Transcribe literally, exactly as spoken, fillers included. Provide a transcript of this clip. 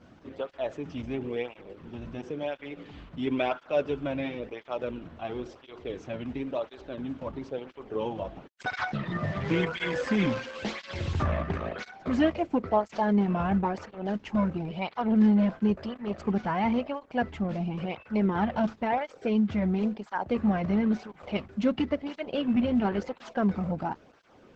जब ऐसी चीज़ें हुए होंगे, जैसे मैं अभी ये मैप का जब मैंने देखा था, आई वाज की ओके सेवनटीन अगस्त नाइनटीन फोर्टी सेवन को ड्रॉ हुआ था। बीबीसी ब्राज़ील के फुटबॉल स्टार नेमार बार्सिलोना छोड़ गए हैं और उन्होंने अपने टीममेट्स को बताया है कि वो क्लब छोड़ रहे हैं। नेमार अब पेरिस सेंट जर्मेन के साथ एक मुआहदे में मसरूफ थे, जो कि तकरीबन एक बिलियन डॉलर से कुछ कम का होगा।